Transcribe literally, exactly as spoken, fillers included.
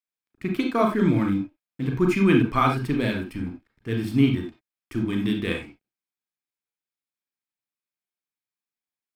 to kick off your morning and to put you in the positive attitude that is needed to win the day.